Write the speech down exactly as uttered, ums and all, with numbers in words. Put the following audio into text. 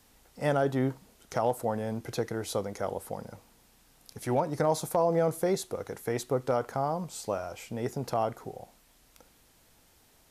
and I do California, in particular Southern California. If you want, you can also follow me on Facebook at facebook dot com slash Nathan Todd Cool.